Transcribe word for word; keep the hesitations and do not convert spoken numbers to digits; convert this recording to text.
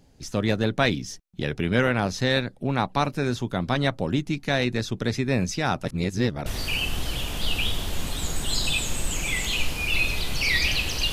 Historia del país, y el primero en hacer una parte de su campaña política y de su presidencia a Kniezevara.